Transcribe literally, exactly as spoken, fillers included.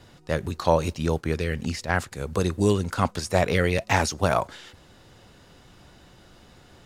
that we call Ethiopia there in East Africa, but it will encompass that area as well.